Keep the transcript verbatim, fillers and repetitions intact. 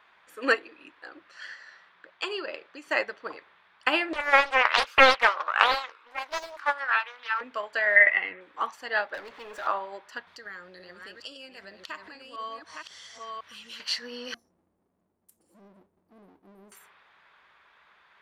and let you eat them. But anyway, beside the point. I have never been to Iceland. I live in Colorado now in Boulder, and all set up. Everything's all tucked around and everything. And I've been packed my wool. I'm actually